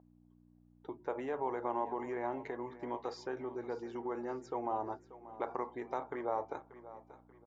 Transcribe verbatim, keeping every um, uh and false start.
Tuttavia volevano abolire anche l'ultimo tassello della disuguaglianza umana: la proprietà privata.